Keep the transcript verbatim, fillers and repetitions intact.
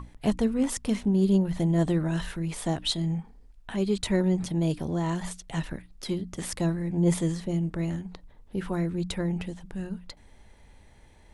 At the risk of meeting with another rough reception, I determined to make a last effort to discover Missus Van Brandt before I returned to the boat.